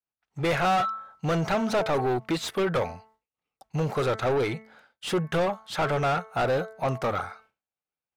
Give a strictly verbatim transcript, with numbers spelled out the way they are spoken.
बेहा मोनथाम जाथावगौ पिचफोर दं, मुंख'जाथावै शुद्ध, साधना आरो अन्तरा।